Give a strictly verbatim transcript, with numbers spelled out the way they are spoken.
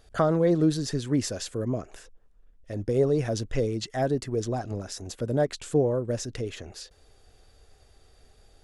Conway loses his recess for a month, and Bailey has a page added to his Latin lessons for the next four recitations.